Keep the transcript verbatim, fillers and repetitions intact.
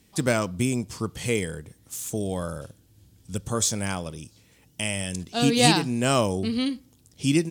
About being prepared for the personality, and he, oh, yeah. he didn't know. Mm-hmm. He didn't.